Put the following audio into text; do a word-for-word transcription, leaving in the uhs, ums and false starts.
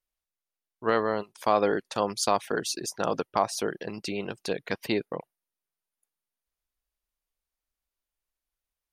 Reverend Father Tom Saffers is now the pastor and dean of the cathedral.